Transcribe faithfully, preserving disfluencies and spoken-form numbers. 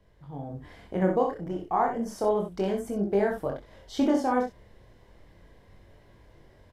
home. In her book, The Art and Soul of Dancing Barefoot, she desires